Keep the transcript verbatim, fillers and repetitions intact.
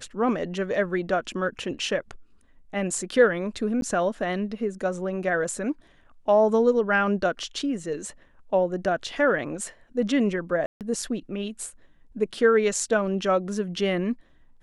rummage of every Dutch merchant ship, and securing to himself and his guzzling garrison all the little round Dutch cheeses, all the Dutch herrings, the gingerbread, the sweetmeats, the curious stone jugs of gin,